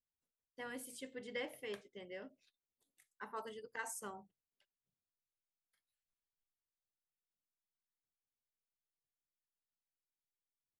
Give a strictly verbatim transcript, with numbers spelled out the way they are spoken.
Então, esse tipo de defeito, entendeu? A falta de educação.